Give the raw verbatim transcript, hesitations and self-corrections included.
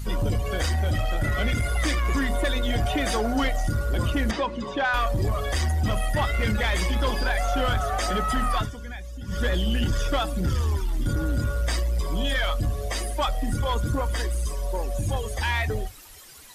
And it's Big Three telling you a kid's a witch, a kid's Docky child. No, fuck them guys. If you go to that church and the priest starts talking that shit, you better leave, trust me. Yeah, fuck these false prophets, false idols.